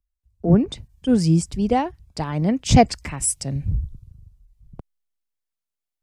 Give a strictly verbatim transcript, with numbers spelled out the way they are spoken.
Und du siehst wieder deinen Chatkasten.